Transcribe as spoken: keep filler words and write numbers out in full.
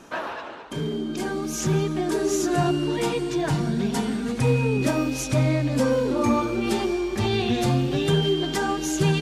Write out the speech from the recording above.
Don't sleep in the subway, darling. Don't stand in the